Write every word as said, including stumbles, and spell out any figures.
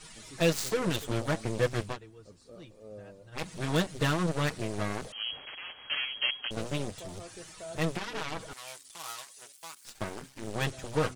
As soon as we reckoned everybody was asleep that night, we went down Lightning Road, the lean-to, and got out of our pile of foxfire and went to work.